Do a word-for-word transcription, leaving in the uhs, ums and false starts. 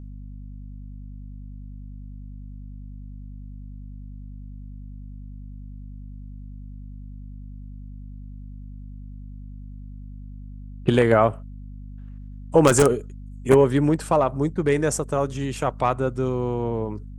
Que legal. Oh, mas eu, eu ouvi muito falar muito bem dessa tal de Chapada do